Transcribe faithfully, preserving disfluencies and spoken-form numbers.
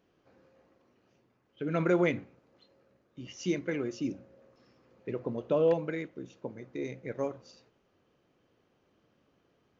Soy un hombre bueno y siempre lo he sido, pero como todo hombre, pues comete errores.